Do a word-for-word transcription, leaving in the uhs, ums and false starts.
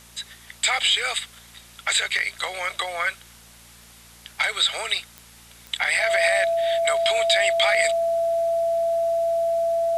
Top Shelf. I said, okay, go on, go on. I was horny. I haven't had no poontang pie in